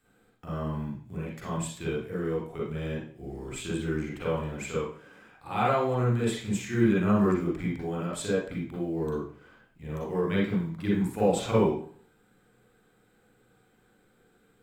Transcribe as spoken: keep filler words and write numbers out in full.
um, when it comes to aerial equipment or scissors or telehandlers. So I don't want to misconstrue the numbers with people and upset people, or you know, or make them give them false hope.